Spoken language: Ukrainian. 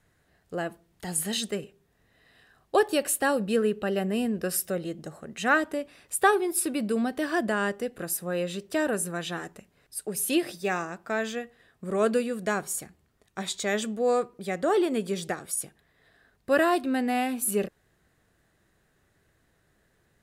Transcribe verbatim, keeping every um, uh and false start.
Лев: та завжди. От як став білий палянин до сто літ доходжати, став він собі думати гадати, про своє життя розважати. З усіх я, каже, вродою вдався, а ще ж бо я долі не діждався. Порадь мене, зір...